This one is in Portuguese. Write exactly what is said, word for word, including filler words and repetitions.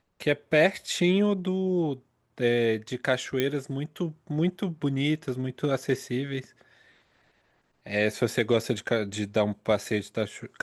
que é pertinho do é, de cachoeiras muito muito bonitas, muito acessíveis. É, se você gosta de, ca- de dar um passeio de tacho-